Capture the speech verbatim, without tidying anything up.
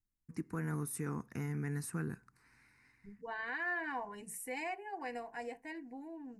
tipo de negocio en Venezuela. Wow, ¿en serio? Bueno, allá está el boom